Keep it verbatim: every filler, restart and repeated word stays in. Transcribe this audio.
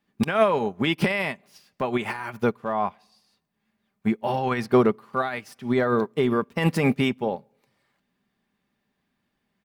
No, we can't, but we have the cross. We always go to Christ. We are a repenting people.